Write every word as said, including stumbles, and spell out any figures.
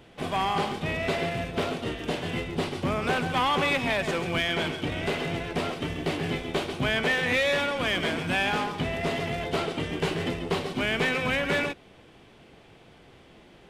Farm. Well, that farm, he has some women. Women here and women there. Women, women.